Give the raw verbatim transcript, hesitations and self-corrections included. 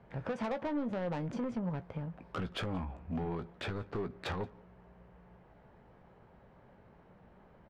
그 작업하면서 많이 친해진 것 같아요. 그렇죠. 뭐 제가 또 작업